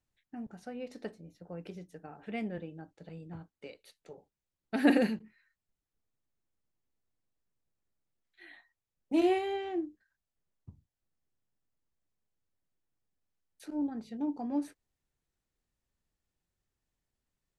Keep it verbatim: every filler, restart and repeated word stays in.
なんかそういう人たちにすごい技術がフレンドリーになったらいいなってちょっとねえ、そうなんですよ。なんかもう